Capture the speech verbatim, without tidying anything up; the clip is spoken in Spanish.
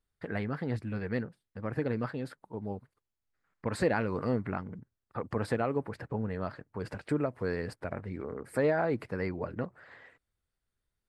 La imagen es lo de menos. Me parece que la imagen es como por ser algo, ¿no? En plan, a- por ser algo, pues te pongo una imagen. Puede estar chula, puede estar, digo, fea y que te da igual, ¿no?